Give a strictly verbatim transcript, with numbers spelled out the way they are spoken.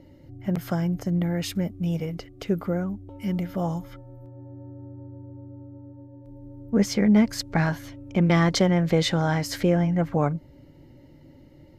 and find the nourishment needed to grow and evolve. With your next breath, imagine and visualize feeling the warmth